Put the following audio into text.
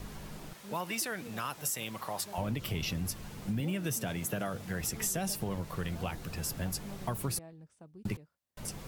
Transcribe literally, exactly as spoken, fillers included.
While these are not the same across all indications, many of the studies that are very successful in recruiting Black participants are for